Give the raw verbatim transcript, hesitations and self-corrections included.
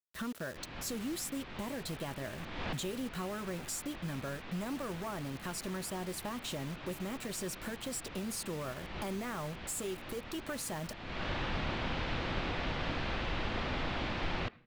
comfort, so you sleep better together. J D Power ranked Sleep Number number one in customer satisfaction with mattresses purchased in-store. And now, save fifty percent